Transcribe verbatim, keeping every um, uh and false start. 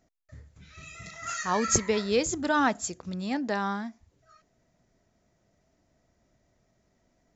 А у тебя есть братик? Мне да.